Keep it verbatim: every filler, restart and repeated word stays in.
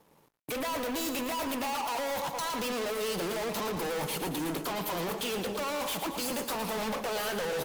Gada gadi gada gada oh, I've been married a long time ago. We do the kung fu, we kill the go, we do the kung fu, we